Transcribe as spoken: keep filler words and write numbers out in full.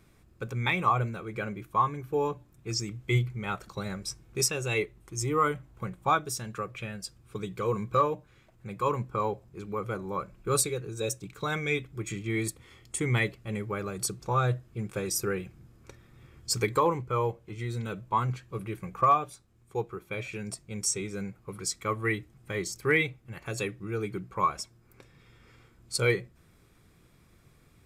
But the main item that we're going to be farming for is the big mouth clams. This has a zero point five percent drop chance for the golden pearl, and the golden pearl is worth a lot. You also get the zesty clam meat, which is used to make a new waylaid supply in phase three. So the golden pearl is used in a bunch of different crafts for professions in Season of Discovery phase three, and it has a really good price. So